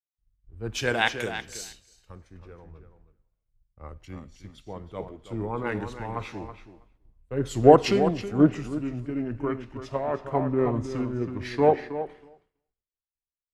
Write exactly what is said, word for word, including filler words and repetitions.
The Chet Atkins, Country Gentleman. Uh, G six one two two. I'm Angus Marshall. Thanks for watching. If you're interested in getting a Gretsch guitar, come down and see me at the shop.